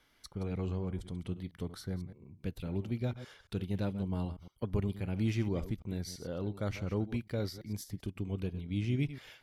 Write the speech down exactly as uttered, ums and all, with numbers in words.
skvelé rozhovory v tomto Deep Talkse Petra Ludviga, ktorý nedávno mal odborníka na výživu a fitness Lukáša Roubíka z Institútu modernej výživy.